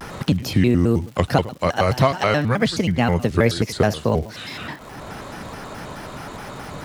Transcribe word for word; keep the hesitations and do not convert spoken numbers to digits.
to a couple. Uh, uh, talk, I remember sitting down with a very successful